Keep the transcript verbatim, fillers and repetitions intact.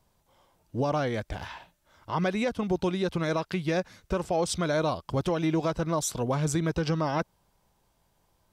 ورايته. عمليات بطولية عراقية ترفع اسم العراق وتعلي لغة النصر وهزيمة جماعات